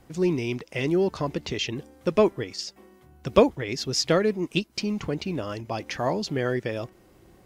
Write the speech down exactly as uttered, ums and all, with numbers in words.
named annual competition, the boat race. The boat race was started in eighteen twenty-nine by Charles Merivale